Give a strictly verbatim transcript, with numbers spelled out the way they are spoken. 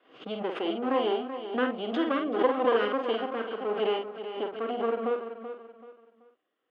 இந்த செய்முறையை நான் இன்றுதான் முதன் முதலாக செய்து பார்க்க போகிறேன். எப்படி வருமோ?